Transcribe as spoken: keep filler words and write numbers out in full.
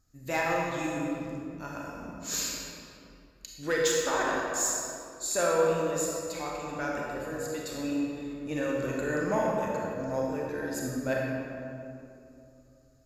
value um, rich products. So he was talking about the difference between, you know, liquor and malt liquor. Malt liquor is much